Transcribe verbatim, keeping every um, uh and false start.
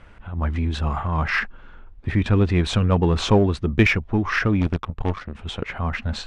My views are harsh. The futility of so noble a soul as the bishop will show you the compulsion for such harshness.